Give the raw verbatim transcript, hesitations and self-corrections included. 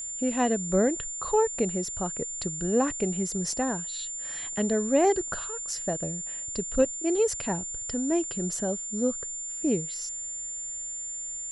He had a burnt cork in his pocket to blacken his moustache, and a red cock's feather to put in his cap to make himself look fierce.